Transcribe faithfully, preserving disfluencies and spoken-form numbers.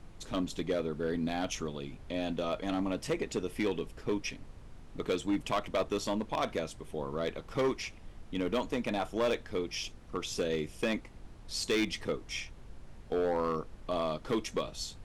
comes together very naturally, and uh, and I'm going to take it to the field of coaching, because we've talked about this on the podcast before, right? A coach, you know, don't think an athletic coach per se, think stagecoach or uh, coach bus.